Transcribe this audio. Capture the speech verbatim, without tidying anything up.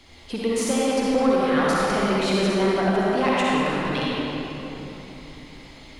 She'd been staying at a boarding house pretending she was a member of a theatrical company.